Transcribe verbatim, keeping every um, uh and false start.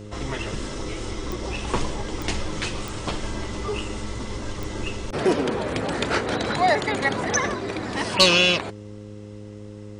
Ой,